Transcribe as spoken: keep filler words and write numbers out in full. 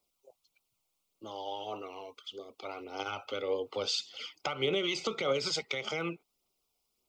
No, no, pues no, para nada, pero pues también he visto que a veces se quejan